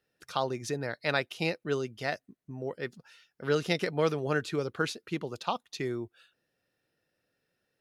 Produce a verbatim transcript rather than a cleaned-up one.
colleagues in there, and I can't really get more. I really can't get more than one or two other person people to talk to